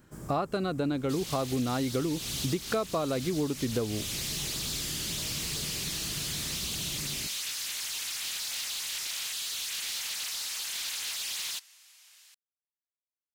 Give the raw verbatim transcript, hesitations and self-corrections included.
ಆತನ ದನಗಳು ಹಾಗೂ ನಾಯಿಗಳು ದಿಕ್ಕಾಪಾಲಾಗಿ ಓಡುತ್ತಿದ್ದವು.